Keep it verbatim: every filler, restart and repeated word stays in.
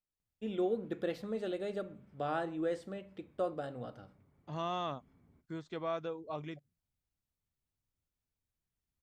कि लोग डिप्रेशन में चले गए जब बाहर यूएस में टिकटॉक बैन हुआ था। हाँ, फिर उसके बाद अगली